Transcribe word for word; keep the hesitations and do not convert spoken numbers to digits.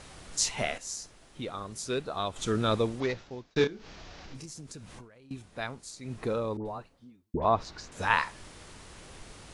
"Tess," he answered after another whiff or two, "it isn't a brave, bouncing girl like you who asks that."